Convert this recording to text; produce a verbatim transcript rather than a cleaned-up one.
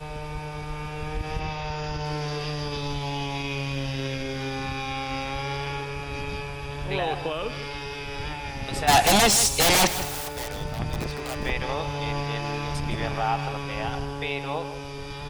Claro. O sea, él es, él es, él es un rapero, él, él escribe rap, rapea, pero